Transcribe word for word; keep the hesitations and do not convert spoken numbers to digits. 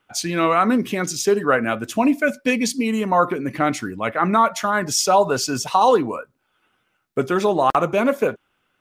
So, you know, I'm in Kansas City right now, the twenty-fifth biggest media market in the country. Like, I'm not trying to sell this as Hollywood, but there's a lot of benefit.